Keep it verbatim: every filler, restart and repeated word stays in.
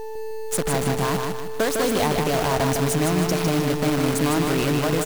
Surprising fact, First Lady Abigail Adams was known to hang the family's laundry in what is